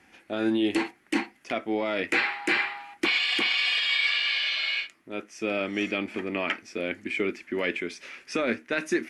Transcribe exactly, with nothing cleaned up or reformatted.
and then you tap away. That's uh, me done for the night, so be sure to tip your waitress. So that's it.